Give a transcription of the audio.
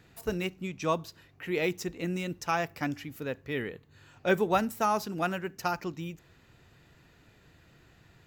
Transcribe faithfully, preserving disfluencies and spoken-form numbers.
the net new jobs created in the entire country for that period. Over one thousand one hundred title deeds